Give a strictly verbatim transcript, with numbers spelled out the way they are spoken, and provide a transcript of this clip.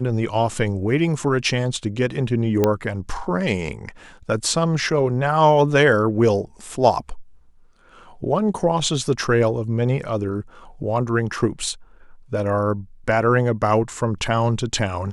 in the offing, waiting for a chance to get into New York and praying that some show now there will flop. One crosses the trail of many other wandering troops that are battering about from town to town,